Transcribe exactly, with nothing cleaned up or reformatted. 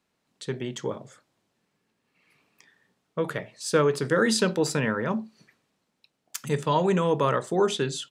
to B twelve. Okay, so it's a very simple scenario. If all we know about our forces